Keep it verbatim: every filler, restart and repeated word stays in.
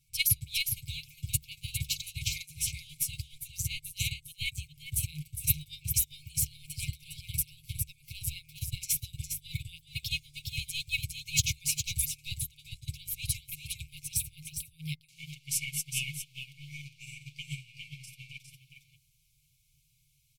Те субъекты, которые определяют через Такие деньги в две тысячи восемнадцатом году приведут к развитию предпринимательства в регионе.